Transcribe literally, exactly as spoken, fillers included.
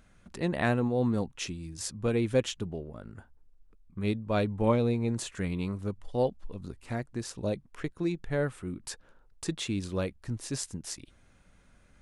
An animal milk cheese, but a vegetable one, made by boiling and straining the pulp of the cactus-like prickly pear fruit to cheese-like consistency.